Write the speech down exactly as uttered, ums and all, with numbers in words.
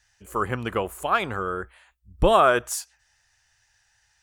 for him to go find her, but